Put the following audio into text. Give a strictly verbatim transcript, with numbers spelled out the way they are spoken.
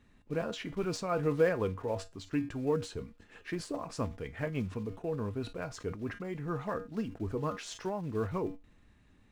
But as she put aside her veil and crossed the street towards him, she saw something hanging from the corner of his basket which made her heart leap with a much stronger hope.